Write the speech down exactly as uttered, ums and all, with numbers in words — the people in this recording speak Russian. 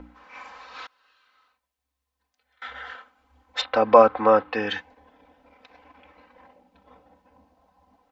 Стабат Матер.